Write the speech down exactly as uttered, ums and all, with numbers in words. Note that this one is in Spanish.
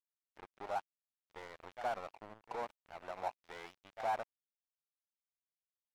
estructura de Ricardo Junco, hablamos de indicar